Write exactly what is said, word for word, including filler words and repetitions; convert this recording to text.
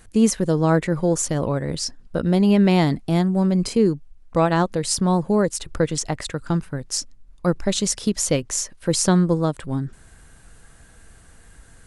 These were the larger wholesale orders, but many a man and woman too brought out their small hoards to purchase extra comforts or precious keepsakes for some beloved one.